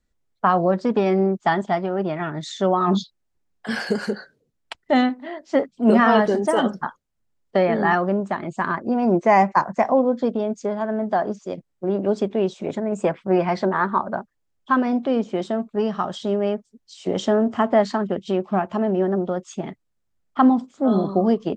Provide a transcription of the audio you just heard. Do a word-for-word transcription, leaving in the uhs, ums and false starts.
法国这边讲起来就有一点让人失望了。嗯，是，你有话看啊，是这样子的。怎讲？对，来，嗯我跟你讲一下啊，因为你在法在欧洲这边，其实他们的一些福利，尤其对学生的一些福利还是蛮好的。他们对学生福利好，是因为学生他在上学这一块儿，他们没有那么多钱，他们父母不会哦给